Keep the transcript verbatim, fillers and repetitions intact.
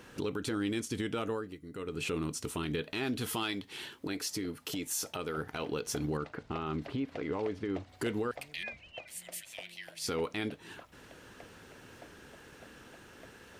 libertarian institute dot org. You can go to the show notes to find it and to find links to Keith's other outlets and work. Um, Keith, you always do good work and food for thought here. So, and